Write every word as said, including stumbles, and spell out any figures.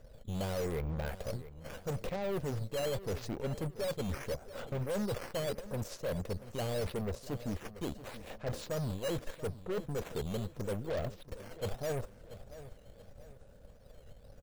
marrying matter, and carried his delicacy into Devonshire, and when the sight and scent of flowers in the city streets had some wraiths of goodness in them for the worst of health